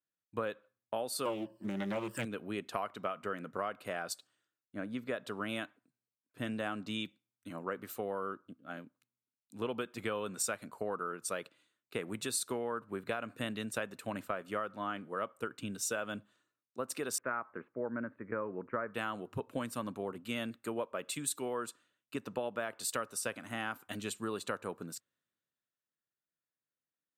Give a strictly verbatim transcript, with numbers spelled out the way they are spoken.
But also, I mean, another thing that we had talked about during the broadcast, you know, you've got Durant pinned down deep, you know, right before a little bit to go in the second quarter. It's like, okay, we just scored. We've got him pinned inside the twenty-five-yard line. We're up thirteen to seven. Let's get a stop. There's four minutes to go. We'll drive down. We'll put points on the board again, go up by two scores, get the ball back to start the second half, and just really start to open this.